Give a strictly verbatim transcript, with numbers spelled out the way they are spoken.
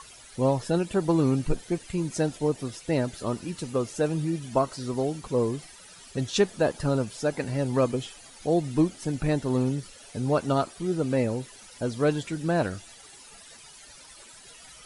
Well, Senator Balloon put fifteen cents worth of stamps on each of those seven huge boxes of old clothes, and shipped that ton of second-hand rubbish, old boots and pantaloons, and what not through the mails as registered matter.